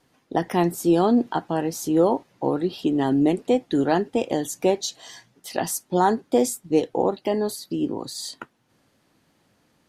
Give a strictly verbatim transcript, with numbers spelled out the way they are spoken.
La canción apareció originalmente durante el sketch "Trasplantes de órganos vivos".